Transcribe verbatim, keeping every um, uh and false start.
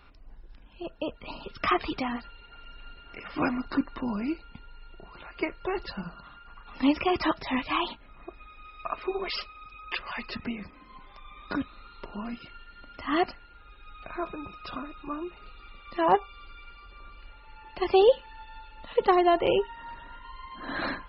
It, it, it's Cuddly, Dad. If I'm a good boy, will I get better? Let's go, Doctor, okay? I've always tried to be a good boy. Dad? Haven't you tried, Mummy? Dad? Daddy? Don't die, Daddy.